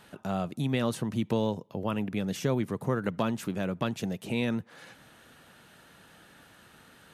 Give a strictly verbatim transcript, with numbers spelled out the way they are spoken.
of emails from people wanting to be on the show. We've recorded a bunch. We've had a bunch in the can.